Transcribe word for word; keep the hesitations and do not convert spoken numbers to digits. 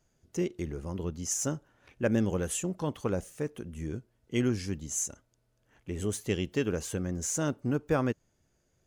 et le vendredi saint la même relation qu'entre la fête Dieu et le jeudi saint. Les austérités de la semaine sainte ne permettent